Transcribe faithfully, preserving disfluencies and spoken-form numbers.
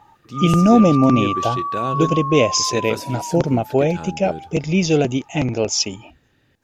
Il nome moneta dovrebbe essere una forma poetica per l'isola di Anglesey.